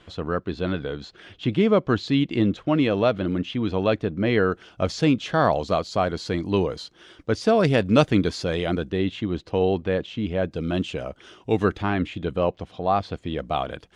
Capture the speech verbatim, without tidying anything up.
of Representatives. She gave up her seat in twenty eleven when she was elected mayor of Saint Charles outside of Saint Louis. But Sally had nothing to say on the day she was told that she had dementia. Over time, she developed a philosophy about it.